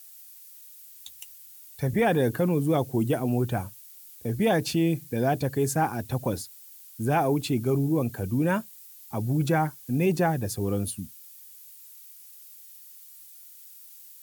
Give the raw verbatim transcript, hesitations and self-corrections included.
Tafiya daga Kano zuwa Kogi a mota tafiya ce da za ta kai sa'a takwas. Za a wuce garuruwan Kaduna, Abuja, Neja da sauransu.